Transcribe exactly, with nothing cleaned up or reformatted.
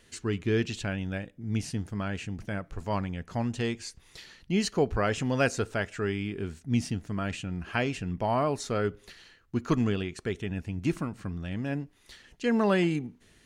regurgitating that misinformation without providing a context. News Corporation, well, that's a factory of misinformation and hate and bile, so we couldn't really expect anything different from them. And generally,